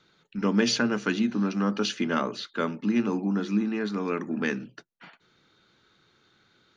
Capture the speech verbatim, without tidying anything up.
Només s'han afegit unes notes finals, que amplien algunes línies de l'argument.